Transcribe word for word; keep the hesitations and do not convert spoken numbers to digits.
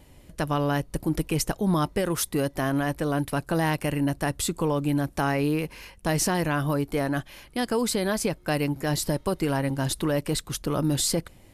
Tavalla, että kun tekee sitä omaa perustyötään, ajatellaan nyt vaikka lääkärinä tai psykologina tai, tai sairaanhoitajana, niin aika usein asiakkaiden kanssa tai potilaiden kanssa tulee keskustelua myös